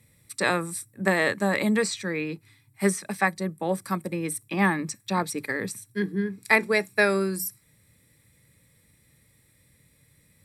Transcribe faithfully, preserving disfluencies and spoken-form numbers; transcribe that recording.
of the the industry has affected both companies and job seekers. Mm-hmm. And with those